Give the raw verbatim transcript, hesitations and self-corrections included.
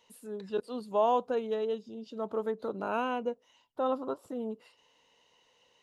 Jesus volta e aí a gente não aproveitou nada. Então ela falou assim: